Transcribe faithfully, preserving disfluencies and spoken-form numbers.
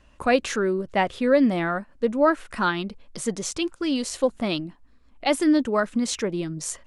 Quite true that here and there, the dwarf kind is a distinctly useful thing, as in the dwarf Nistridiums.